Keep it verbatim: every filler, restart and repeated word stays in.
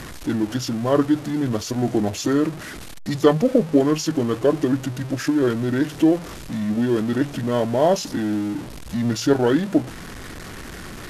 en lo que es el marketing, en hacerlo conocer. Y tampoco ponerse con la carta, viste, tipo yo voy a vender esto y voy a vender esto y nada más, eh, y me cierro ahí, porque